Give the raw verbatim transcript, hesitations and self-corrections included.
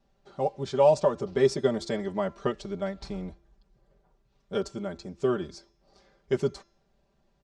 We should all start with a basic understanding of my approach to the nineteen uh, to the nineteen thirties. If the